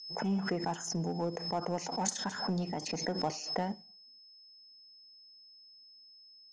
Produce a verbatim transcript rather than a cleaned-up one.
хүн бүхийг гаргасан бөгөөд бодвол орж гарах хүнийг ажигладаг бололтой.